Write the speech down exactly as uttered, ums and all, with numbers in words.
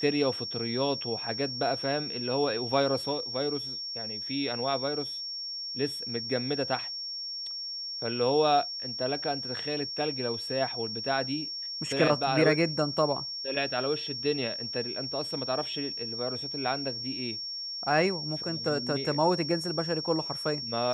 بكتيريا وفطريات وحاجات بقى، فاهم اللي هو إيه، وفيروس فيروس يعني في انواع فيروس لسه متجمده تحت. فاللي هو انت لك ان تتخيل التلج لو ساح والبتاع دي طلعت مشكله بقى على كبيره و... جدا طبعا. طلعت على وش الدنيا، انت انت اصلا ما تعرفش الفيروسات اللي عندك دي ايه. ايوه، ممكن ت- ت- فاهمني؟ تموت الجنس البشري كله حرفيا. ما